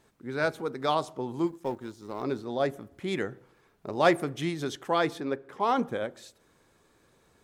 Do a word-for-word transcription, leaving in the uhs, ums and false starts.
because that's what the Gospel of Luke focuses on, is the life of Peter, the life of Jesus Christ in the context